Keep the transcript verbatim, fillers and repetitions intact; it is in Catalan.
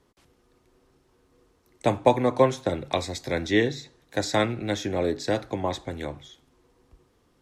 Tampoc no consten els estrangers que s'han nacionalitzat com a espanyols.